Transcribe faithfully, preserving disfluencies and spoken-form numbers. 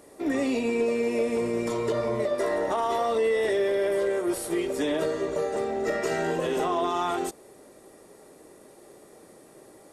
Me, all the air was sweet then.